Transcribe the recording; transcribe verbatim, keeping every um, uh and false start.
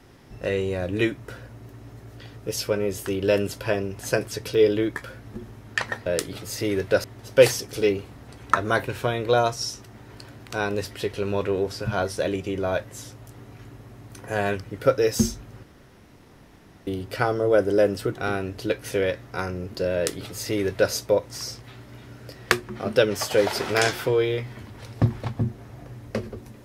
a uh, loop. This one is the Lens Pen Sensor Clear Loop. Uh, you can see the dust. It's basically a magnifying glass, and this particular model also has L E D lights. And you put this the camera where the lens would and look through it, and uh, you can see the dust spots. I'll demonstrate it now for you.